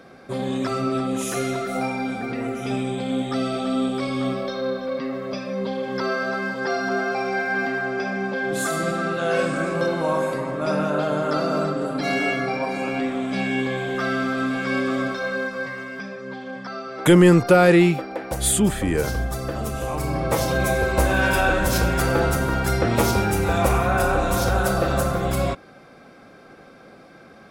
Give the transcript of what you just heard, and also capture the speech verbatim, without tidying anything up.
Комментарий Суфия.